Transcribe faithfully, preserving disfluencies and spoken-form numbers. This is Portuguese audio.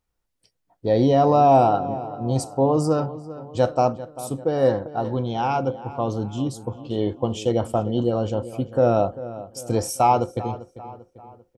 E aí ela, minha esposa, já está super agoniada por causa disso, porque quando chega a família ela já fica estressada, porque tem